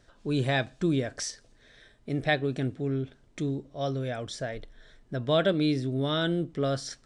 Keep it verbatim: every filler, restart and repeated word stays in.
we have two x. In fact, we can pull two all the way outside. The bottom is one plus